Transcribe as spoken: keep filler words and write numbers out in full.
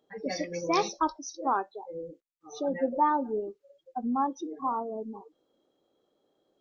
The success of this project shows the value of Monte Carlo math.